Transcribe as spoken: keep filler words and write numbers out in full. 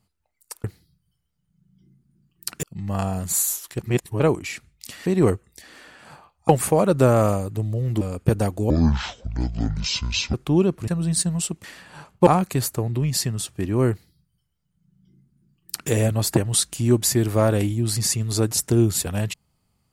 Mas que era hoje. Inferior. Bom, fora da, do mundo pedagógico, né, da licenciatura, temos o ensino superior. A questão do ensino superior, é, nós temos que observar aí os ensinos à distância, né?